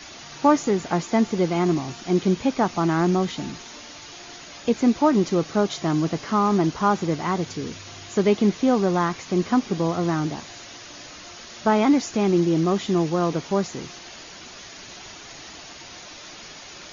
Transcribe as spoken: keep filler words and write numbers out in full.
Horses are sensitive animals and can pick up on our emotions. It's important to approach them with a calm and positive attitude, so they can feel relaxed and comfortable around us. By understanding the emotional world of horses,